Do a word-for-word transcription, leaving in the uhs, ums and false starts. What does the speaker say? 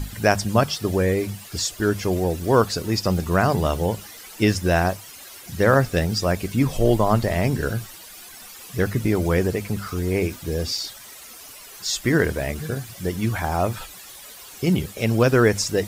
That's much the way the spiritual world works, at least on the ground level, is that there are things like if you hold on to anger, there could be a way that it can create this spirit of anger that you have in you. And whether it's that